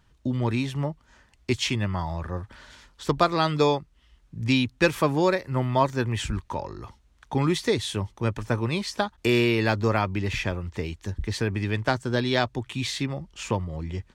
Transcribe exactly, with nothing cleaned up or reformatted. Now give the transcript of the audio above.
umorismo e cinema horror. Sto parlando di Per favore non mordermi sul collo, con lui stesso come protagonista e l'adorabile Sharon Tate, che sarebbe diventata da lì a pochissimo sua moglie.